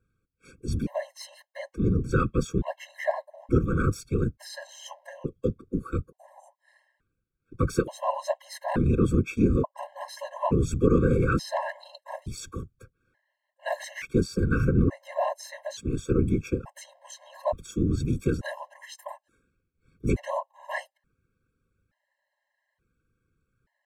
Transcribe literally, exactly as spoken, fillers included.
Zbývajících pět minut zápasu mladších žáků do dvanácti let se zubilo od ucha k uchu. Pak se ozvalo zapískání rozhodčího a následovalo zborové jásání a výskot. Na hřiště se nahrnuli diváci vesměs rodiče a příbuzní chlapců z vítězného družstva. Někdo